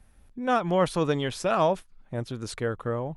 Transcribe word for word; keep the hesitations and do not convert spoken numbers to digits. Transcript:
"Not more so than yourself," answered the Scarecrow.